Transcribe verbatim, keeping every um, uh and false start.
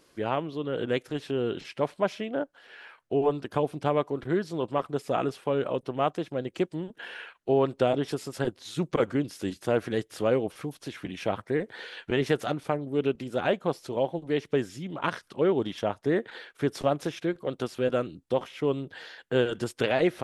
Wir haben so eine elektrische Stoffmaschine und kaufen Tabak und Hülsen und machen das da alles voll automatisch, meine Kippen. Und dadurch ist es halt super günstig. Ich zahle vielleicht zwei Euro fünfzig für die Schachtel. Wenn ich jetzt anfangen würde, diese Eikos zu rauchen, wäre ich bei sieben, acht Euro die Schachtel für zwanzig Stück. Und das wäre dann doch schon äh, das Dreifache